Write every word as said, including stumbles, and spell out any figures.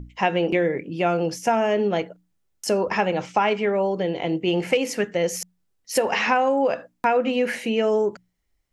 having your young son, like, so having a five-year-old and, and being faced with this. So how how do you feel